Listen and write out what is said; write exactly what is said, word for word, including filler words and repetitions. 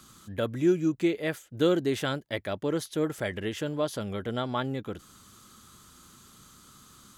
WUKF. दर देशांत एकापरस चड फेडरेशन वा संघटना मान्य करता.